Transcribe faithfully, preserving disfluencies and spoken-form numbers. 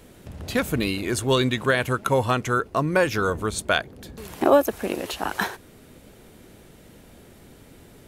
Tiffany is willing to grant her co-hunter a measure of respect. It was a pretty good shot.